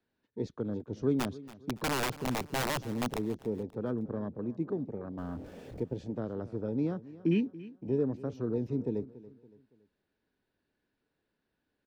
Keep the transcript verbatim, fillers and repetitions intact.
es con el que sueñas y cómo vas convertidos en un proyecto electoral, un programa político, un programa que presentar a la ciudadanía y de demostrar solvencia intelectual.